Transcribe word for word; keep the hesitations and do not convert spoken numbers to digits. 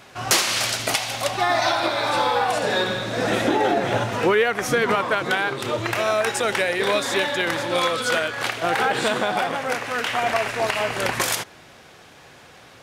What do you have to say about that match? Uh, it's okay. He lost Chip too. He's a little upset. Okay. I remember the first time I saw my first.